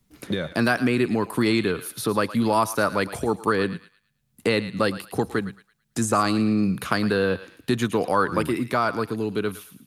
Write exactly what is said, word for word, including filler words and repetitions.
Yeah. And that made it more creative. So like you lost that like corporate ed, like corporate design kind of digital art. Like it got like a little bit of